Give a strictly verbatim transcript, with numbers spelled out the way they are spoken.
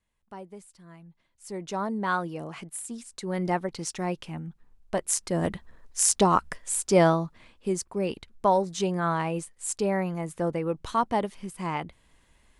By this time, Sir John Malyoe had ceased to endeavour to strike him, but stood, stock still, his great bulging eyes staring as though they would pop out of his head.